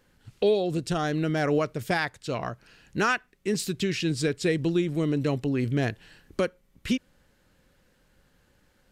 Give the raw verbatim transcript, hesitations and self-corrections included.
all the time, no matter what the facts are. Not institutions that say believe women, don't believe men. But people